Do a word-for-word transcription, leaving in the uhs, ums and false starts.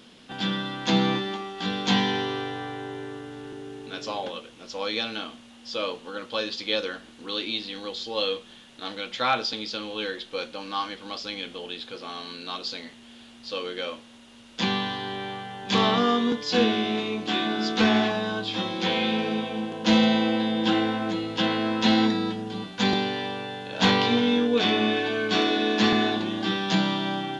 And that's all of it. That's all you got to know. So we're going to play this together, really easy and real slow. And I'm going to try to sing you some of the lyrics, but don't knock me for my singing abilities because I'm not a singer. So we go. Mama, take this badge from me. I can't wear it anymore.